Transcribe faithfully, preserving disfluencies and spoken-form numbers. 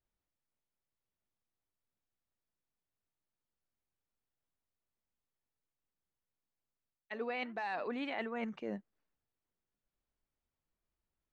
الوان بقى، قولي لي الوان كده.